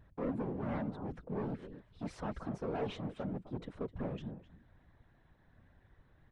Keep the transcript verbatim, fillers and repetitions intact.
Overwhelmed with grief, he sought consolation from the beautiful Persian.